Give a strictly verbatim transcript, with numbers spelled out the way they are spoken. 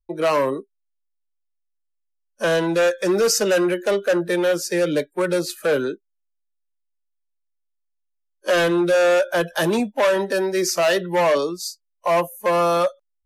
ground, and uh, in the cylindrical container, say a liquid is filled, and uh, at any point in the side walls of uh,